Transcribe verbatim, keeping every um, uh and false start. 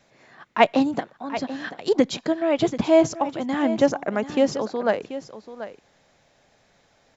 I anytime on I, I eat the chicken right just tears off and then I'm just my tears also like tears also like